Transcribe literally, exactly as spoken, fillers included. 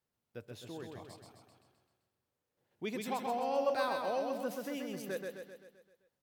that the story talks about. We can talk all about all of the things that